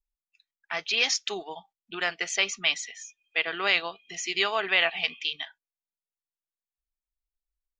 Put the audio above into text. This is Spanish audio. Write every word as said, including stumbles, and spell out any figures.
Allí estuvo durante seis meses, pero luego decidió volver a Argentina.